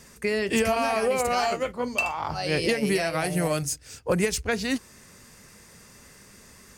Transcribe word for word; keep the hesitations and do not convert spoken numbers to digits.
Das ja, kommen wir gar nicht dran. Wir kommen, ah, ja, irgendwie ja, ja, erreichen ja, ja. wir uns. Und jetzt spreche ich